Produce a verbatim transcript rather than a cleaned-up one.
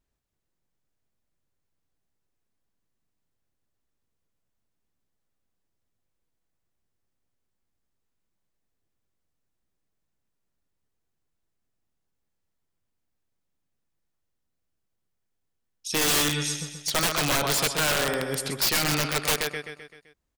Sí, suena como receta de destrucción, no creo que